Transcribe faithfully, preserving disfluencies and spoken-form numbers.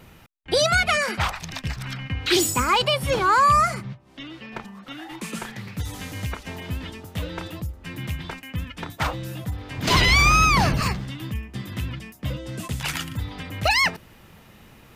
今だ。痛いですよ。